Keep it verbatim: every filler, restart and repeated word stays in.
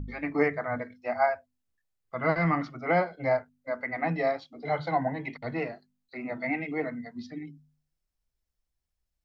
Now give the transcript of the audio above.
misalnya gue karena ada kerjaan, padahal emang sebetulnya nggak nggak pengen aja, sebetulnya harusnya ngomongnya gitu aja ya, kayak nggak pengen nih gue lagi nggak bisa nih.